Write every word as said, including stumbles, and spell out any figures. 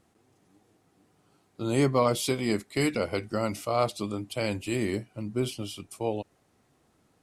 The nearby city of Kuta had grown faster than Tangier and business had fallen.